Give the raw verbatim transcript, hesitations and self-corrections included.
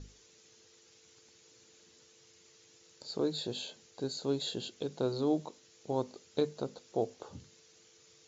Слышишь, ты слышишь этот звук, вот этот поп?